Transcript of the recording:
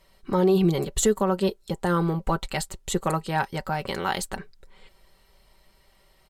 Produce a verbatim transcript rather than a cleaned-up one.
Mä oon ihminen ja psykologi, ja tää on mun podcast Psykologia ja kaikenlaista.